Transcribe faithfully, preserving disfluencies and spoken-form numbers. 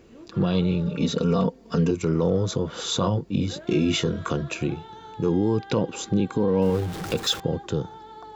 Mining is allowed under the laws of Southeast Asian country, the world's top nickel ore exporter.